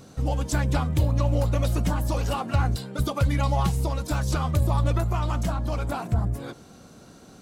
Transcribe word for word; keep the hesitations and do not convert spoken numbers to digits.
ما به جنگم دنیا مرده مثل ترسای قبلن بزا بمیرم و از سال تشم بزا همه بفهمن تبدار دردم